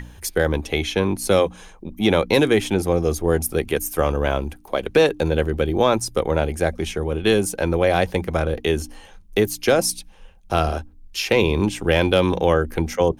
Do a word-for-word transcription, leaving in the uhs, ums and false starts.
experimentation. So, you know, innovation is one of those words that gets thrown around quite a bit and that everybody wants, but we're not exactly sure what it is. And the way I think about it is it's just uh, change, random or controlled,